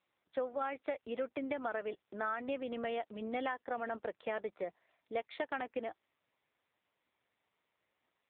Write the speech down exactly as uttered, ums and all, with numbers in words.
ചൊവ്വാഴ്ച ഇരുട്ടിന്റെ മറവിൽ നാണ്യവിനിമയ മിന്നലാക്രമണം പ്രഖ്യാപിച്ച് ലക്ഷക്കണക്കിന്